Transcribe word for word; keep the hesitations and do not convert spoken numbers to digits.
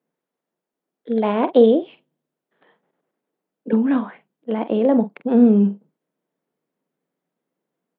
Lá é. Đúng rồi, lá é là một ừm.